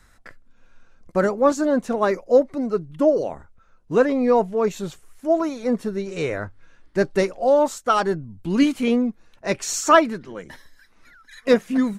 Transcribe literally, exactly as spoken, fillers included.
But it wasn't until I opened the door, letting your voices fully into the air, that they all started bleating excitedly. If you've